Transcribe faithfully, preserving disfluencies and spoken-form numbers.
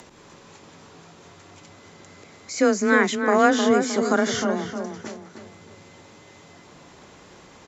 все знаешь, положи, все хорошо.